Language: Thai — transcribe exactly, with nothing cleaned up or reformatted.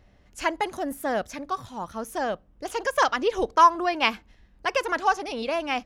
ฉันเป็นคนเสิร์ฟฉันก็ขอเขาเสิร์ฟและฉันก็เสิร์ฟอันที่ถูกต้องด้วยไงแล้วแกจะมาโทษฉันอย่างนี้ได้ไง